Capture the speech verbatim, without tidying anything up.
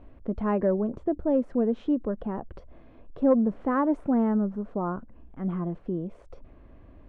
The tiger went to the place where the sheep were kept, killed the fattest lamb of the flock, and had a feast.